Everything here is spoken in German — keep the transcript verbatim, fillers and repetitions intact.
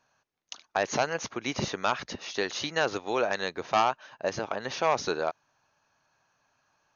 Als handelspolitische Macht stellt China sowohl eine Gefahr als auch eine Chance dar.